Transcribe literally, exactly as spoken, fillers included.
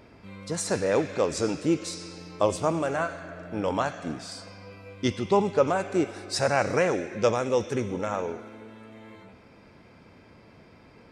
Ja sabeu que els antics els van manar no matis, i tothom que mati serà reu davant del tribunal.